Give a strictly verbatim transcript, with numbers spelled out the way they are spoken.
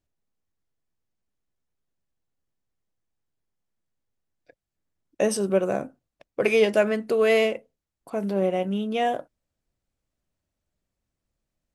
Eso es verdad. Porque yo también tuve, cuando era niña,